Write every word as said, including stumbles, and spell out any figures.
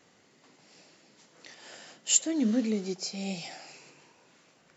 что нибудь для детей